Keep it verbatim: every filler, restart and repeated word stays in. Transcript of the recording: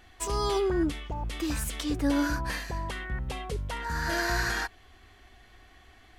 いいんですけど。